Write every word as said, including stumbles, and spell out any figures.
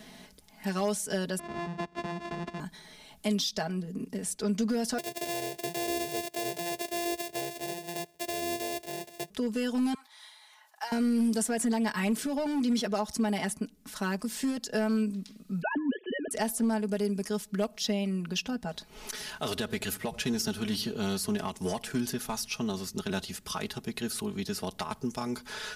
heraus äh, das entstanden ist. Und du gehörst heute Kryptowährungen. Ähm, das war jetzt eine lange Einführung, die mich aber auch zu meiner ersten Frage führt. Ähm, das erste Mal über den Begriff Blockchain gestolpert? Also der Begriff Blockchain ist natürlich äh, so eine Art Worthülse fast schon, also es ist ein relativ breiter Begriff, so wie das Wort Datenbank.